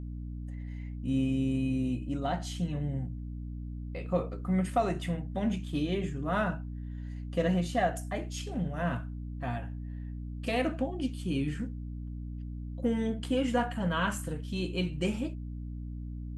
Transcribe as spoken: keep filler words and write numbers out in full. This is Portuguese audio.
E, e lá tinha um. é, co- Como eu te falei, tinha um pão de queijo lá que era recheado. Aí tinha um lá, cara, que era o pão de queijo com queijo da canastra que ele derretia.